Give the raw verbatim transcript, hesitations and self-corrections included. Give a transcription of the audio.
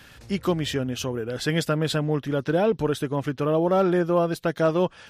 y comisiones obreras. En esta mesa multilateral por este conflicto laboral, Ledo ha destacado